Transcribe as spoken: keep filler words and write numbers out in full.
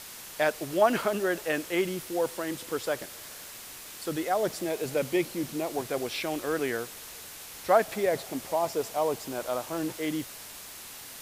at one hundred eighty-four frames per second. So the AlexNet is that big, huge network that was shown earlier. DrivePX can process AlexNet at one hundred eighty